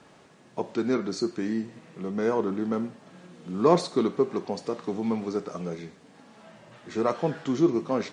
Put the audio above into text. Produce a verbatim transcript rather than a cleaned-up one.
obtenir de ce pays le meilleur de lui-même lorsque le peuple constate que vous-même vous êtes engagé. Je raconte toujours que quand